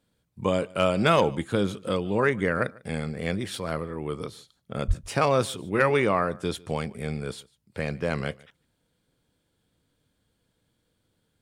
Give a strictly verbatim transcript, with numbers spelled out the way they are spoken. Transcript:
But uh, no, because uh, Laurie Garrett and Andy Slavitt are with us uh, to tell us where we are at this point in this pandemic.